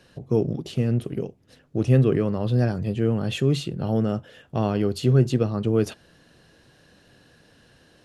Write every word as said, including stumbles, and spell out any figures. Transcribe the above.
个五天左右，五天左右，然后剩下两天就用来休息。然后呢，啊、有机会基本上就会